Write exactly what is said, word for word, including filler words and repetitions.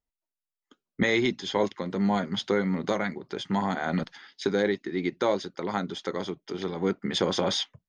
Meie ehitusvaldkond on maailmas toimunud arengutest maha jäänud, seda eriti digitaalsete lahenduste kasutusele võtmise osas.